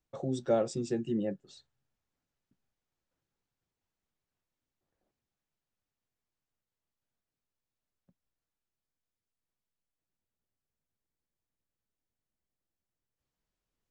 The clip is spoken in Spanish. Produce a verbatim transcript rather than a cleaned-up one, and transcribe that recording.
juzgar sin sentimientos.